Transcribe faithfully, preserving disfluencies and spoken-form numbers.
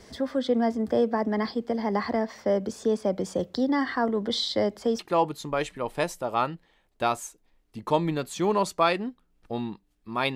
شوفوا جينواز نتاعي بعد ما نحيت لها الحرف بالسياسة بسكينة حاولوا باش تسيس. Ich glaube zum Beispiel auch fest daran, dass die Kombination aus beiden, um mein